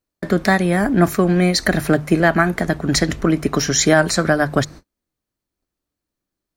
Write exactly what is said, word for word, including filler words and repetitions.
estatutària no feu més que reflectir la manca de consens politicosocial sobre la qüestió.